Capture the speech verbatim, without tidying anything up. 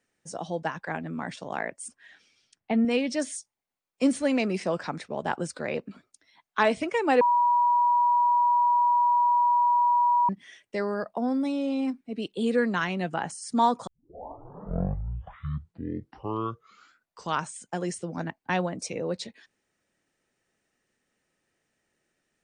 a whole background in martial arts. And they just instantly made me feel comfortable. That was great. I think I might have there were only maybe eight or nine of us, small class people per class, at least the one I went to, which